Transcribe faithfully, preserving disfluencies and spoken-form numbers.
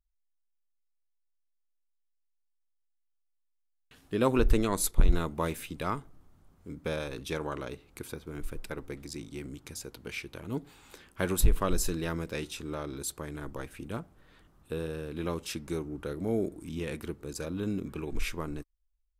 ሌላው ሁለተኛው ስፓይና ባይፊዳ በጀርባ ላይ ክፍተት በሚፈጠርበት ጊዜ የሚከሰት በሽታ ነው ሃይድሮሴፋለስን ሊያመጣ ይችላል ስፓይና ባይፊዳ ሌላው ችግሩ ደግሞ የእግር በዛልን ብሎ ምሽባነት